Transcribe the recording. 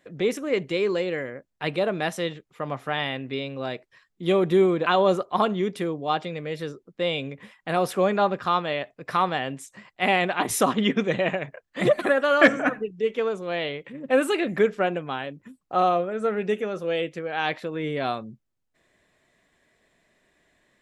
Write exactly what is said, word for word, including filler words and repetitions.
Basically, a day later, I get a message from a friend being like, yo, dude, I was on YouTube watching Nimish's thing, and I was scrolling down the comment the comments, and I saw you there. And I thought that was a ridiculous way. And it's like a good friend of mine. Um, it's a ridiculous way to actually um